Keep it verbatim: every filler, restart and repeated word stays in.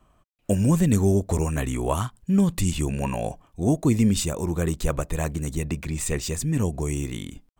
Ũmũthĩ nĩ gũgũkorwo na riũa, no ti hiũ mũno. Gũkũ ithimi cia ũrugarĩ ikĩambatĩra nginyagia degree Celsius mĩrongo ĩrĩ.